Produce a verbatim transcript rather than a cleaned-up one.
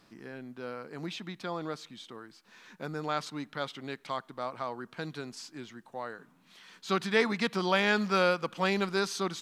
And uh, and we should be telling rescue stories. And then last week, Pastor Nick talked about how repentance is required. So today we get to land the, the plane of this, so to speak.